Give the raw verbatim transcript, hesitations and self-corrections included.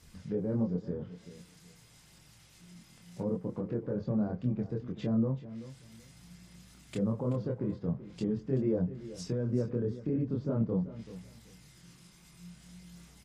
debemos de hacer. Oro por cualquier persona aquí que esté escuchando, que no conoce a Cristo, que este día sea el día que el Espíritu Santo